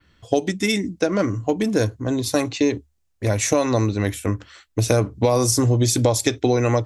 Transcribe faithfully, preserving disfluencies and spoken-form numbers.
Hobi değil demem. Hobi de hani sanki, yani şu anlamda demek istiyorum. Mesela bazısının hobisi basketbol oynamak,